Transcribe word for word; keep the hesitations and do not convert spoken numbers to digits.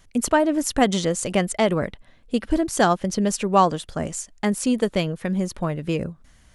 In spite of his prejudice against Edward, he could put himself into Mister Walder's place and see the thing from his point of view.